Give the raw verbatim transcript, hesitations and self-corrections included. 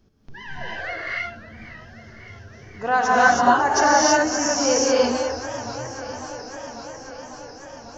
Гражданском начальстве